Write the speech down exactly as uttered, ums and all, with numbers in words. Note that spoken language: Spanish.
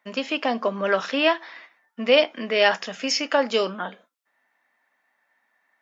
científica en cosmología de The Astrophysical Journal.